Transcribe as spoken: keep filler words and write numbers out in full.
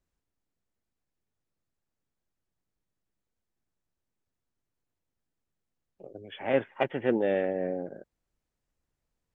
مش عارف، حاسس ان